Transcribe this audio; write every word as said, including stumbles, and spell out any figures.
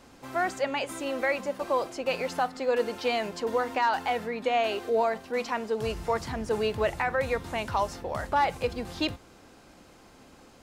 First, it might seem very difficult to get yourself to go to the gym, to work out every day, or three times a week, four times a week, whatever your plan calls for. But if you keep